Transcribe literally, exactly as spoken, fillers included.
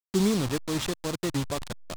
तुमी म्हजे पयशे परते दिवपाक शकता